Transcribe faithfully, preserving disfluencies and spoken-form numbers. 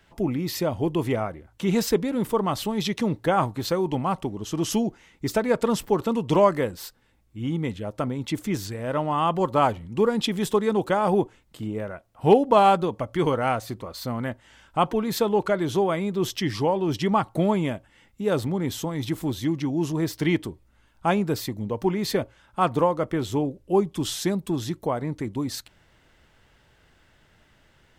Polícia Rodoviária, que receberam informações de que um carro que saiu do Mato Grosso do Sul estaria transportando drogas e imediatamente fizeram a abordagem. Durante vistoria no carro, que era roubado, para piorar a situação, né? A polícia localizou ainda os tijolos de maconha e as munições de fuzil de uso restrito. Ainda segundo a polícia, a droga pesou oitocentos e quarenta e dois quilos.